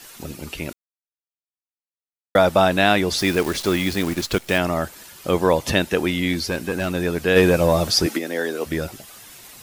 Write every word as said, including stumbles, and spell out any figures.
when, when camp. Drive by now, you'll see that we're still using it. We just took down our overall tent that we used down there the other day. That'll obviously be an area that'll be a